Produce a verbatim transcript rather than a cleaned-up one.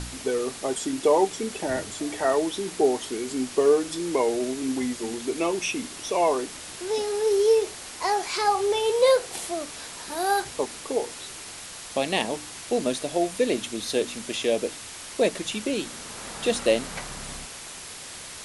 There, I've seen dogs and cats and cows and horses and birds and moles and weasels, but no sheep. Sorry. Will you uh, help me look for her? Of course. By now, almost the whole village was searching for Sherbet. Where could she be? Just then,